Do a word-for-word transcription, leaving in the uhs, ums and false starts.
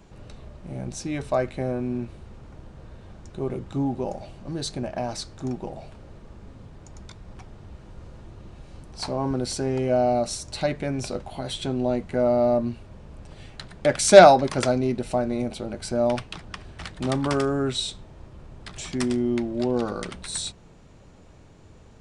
and see if I can go to Google. I'm just going to ask Google. So I'm going to say uh, type in a question like um, Excel, because I need to find the answer in Excel. Numbers to words.